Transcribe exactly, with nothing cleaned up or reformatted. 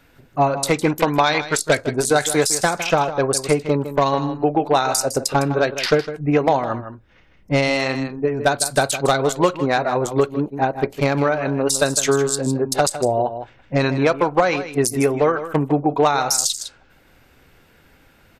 uh, taken from my perspective. This is actually a snapshot that was taken from Google Glass at the time that I tripped the alarm. And that's, that's what I was looking at. I was looking at the camera and the sensors and the test wall. And in the upper right is the alert from Google Glass